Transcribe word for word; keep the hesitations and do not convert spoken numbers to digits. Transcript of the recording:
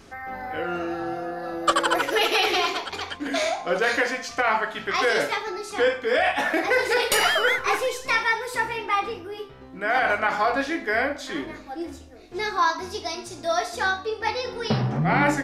Onde é que a gente tava aqui, Pepe? A gente tava no shopping. Pepe? A gente, a gente tava no shopping Barigui. Não, era na roda gigante. Ah, na roda gigante. Na roda gigante do shopping Barigui. Ah, você